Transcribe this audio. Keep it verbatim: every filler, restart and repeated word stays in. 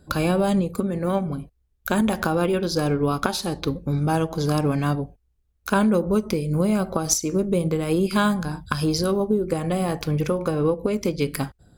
nka y'abaana ikumi n'omwe kandi akaba ari oruzaaro rwa kashatu omu barikuzaarwa nabo. Kandi Obote niwe yakwasibwe ebendera y'ihanga aha izooba obu Uganda yatungire obugabe bw'okwetegyeka